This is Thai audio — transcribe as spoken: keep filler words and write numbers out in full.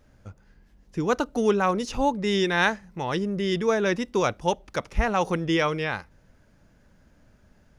ถือว่าตระกูลเรานี่โชคดีนะหมอยินดีด้วยเลยที่ตรวจพบกับแค่เราคนเดียวเนี่ย